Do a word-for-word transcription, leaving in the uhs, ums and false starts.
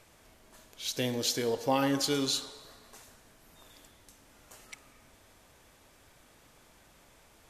Stainless steel appliances.